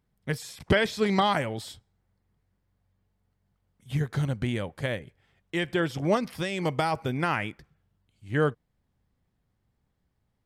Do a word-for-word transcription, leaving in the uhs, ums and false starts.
especially Miles, you're going to be okay. If there's one theme about the night, you're